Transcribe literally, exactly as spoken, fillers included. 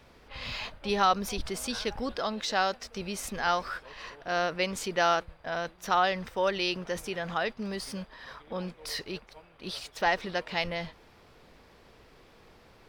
Die haben sich das sicher gut angeschaut. Die wissen auch, äh, wenn sie da äh, Zahlen vorlegen, dass die dann halten müssen. Und ich, ich zweifle da keine